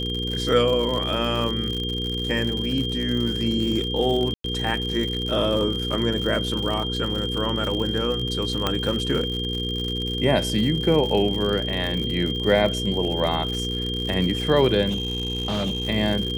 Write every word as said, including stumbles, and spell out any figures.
So, um, can we do the old tactic of, I'm going to grab some rocks, I'm going to throw them at a window until somebody comes to it? Yeah, so you go over and you grab some little rocks and you throw it in, um, and